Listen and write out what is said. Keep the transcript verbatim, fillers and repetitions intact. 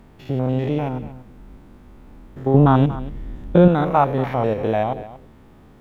ทีนี้หรือยังรู้มั้ยเรื่องนั้นลาไปผ่านไปแล้ว